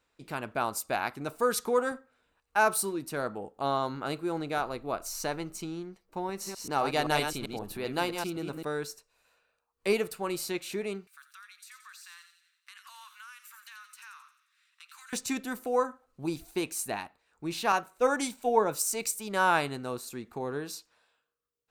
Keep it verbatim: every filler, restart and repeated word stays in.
he kind of bounced back. In the first quarter, absolutely terrible. Um, I think we only got like what, seventeen points? No, we got nineteen points. We had nineteen in the first. eight of twenty-six shooting for thirty-two percent and zero of nine from downtown. In quarters two through four, we fixed that. We shot thirty-four of sixty-nine in those three quarters.